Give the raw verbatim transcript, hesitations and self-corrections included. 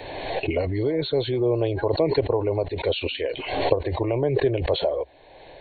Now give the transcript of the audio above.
La viudez ha sido una importante problemática social, particularmente en el pasado.